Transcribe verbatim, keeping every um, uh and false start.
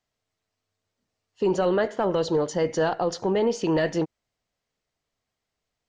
Fins al maig del dos mil setze, els convenis signats